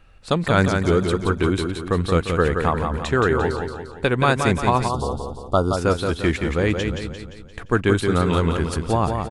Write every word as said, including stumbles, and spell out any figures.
Some kinds of goods are produced from such very common materials that it might seem possible, by the substitution of agents, to produce an unlimited supply.